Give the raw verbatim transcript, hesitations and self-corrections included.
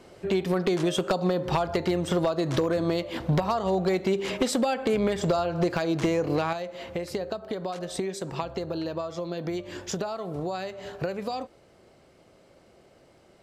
T twenty विश्व cup में भारतीय टीम शुरुआती दौरे में बाहर हो गई थी। इस बार टीम में सुधार दिखाई दे रहा है। एशिया कप के बाद शीर्ष भारतीय बल्लेबाजों में भी सुधार हुआ है। रविवार